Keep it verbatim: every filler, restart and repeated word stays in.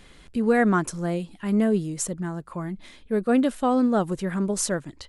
"Beware, Montalais, I know you," said Malicorne. "You are going to fall in love with your humble servant."